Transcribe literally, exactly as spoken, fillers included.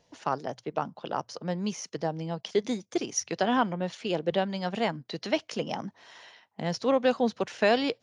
fallet vid bankkollaps om en missbedömning av kreditrisk utan det handlar om en felbedömning av ränteutvecklingen. En stor obligationsportfölj